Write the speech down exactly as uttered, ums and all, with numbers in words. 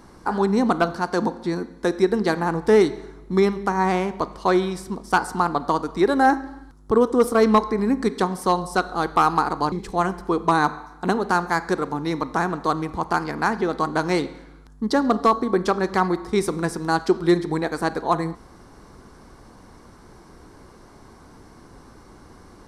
à mùi nia mà đằng tha từ một tới tiết đằng dạng nào nó tê miền tai bật thôi sạ sman bật to từ tiết đó nè pro tua say mọc thì nó cứ trong song sắc ở pa mạ là bọn cho nó vừa bạp anh nó một tam ca cực là bọn niềm bật tay mình toàn miền phò tăng dạng ná chưa toàn đằng ấy chắc mình to pi bên trong này cam với thi sầm này sầm na chụp liên cho mùi nè cái sai từ on